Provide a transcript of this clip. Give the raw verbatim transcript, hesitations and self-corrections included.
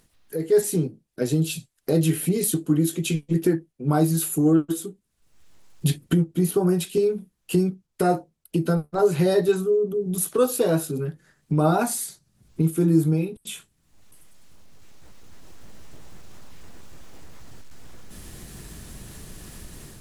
É que assim, a gente é difícil, por isso que tinha que ter mais esforço, de, pri- principalmente quem quem tá, quem tá nas rédeas do- do- dos processos, né? Mas, infelizmente,